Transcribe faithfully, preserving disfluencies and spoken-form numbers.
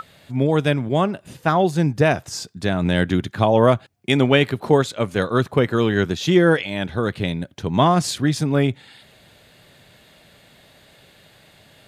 More than one thousand deaths down there due to cholera. In the wake, of course, of their earthquake earlier this year and Hurricane Tomas recently.